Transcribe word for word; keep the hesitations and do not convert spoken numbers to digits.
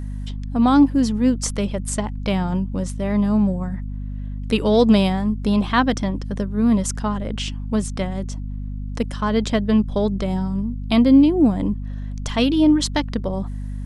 among whose roots they had sat down, was there no more. The old man, the inhabitant of the ruinous cottage, was dead. The cottage had been pulled down, and a new one, tidy and respectable,